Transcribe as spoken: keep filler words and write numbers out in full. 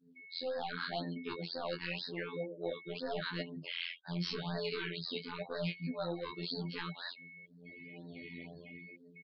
虽然很多小的时候我不是很很喜欢一个人去教会，因为我不信教。